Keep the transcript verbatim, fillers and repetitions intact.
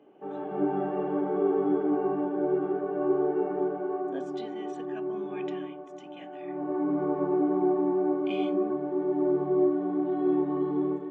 Let's do this a couple more times together. In